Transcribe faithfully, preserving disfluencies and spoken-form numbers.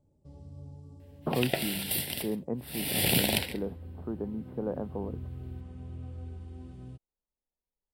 Proteins gain entry into the nucleus through the nuclear envelope.